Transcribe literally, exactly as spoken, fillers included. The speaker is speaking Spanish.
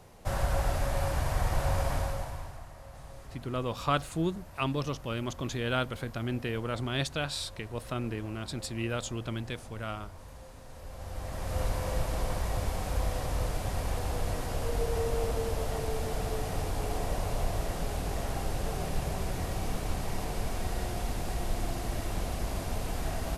titulado Hard Food. Ambos los podemos considerar perfectamente obras maestras que gozan de una sensibilidad absolutamente fuera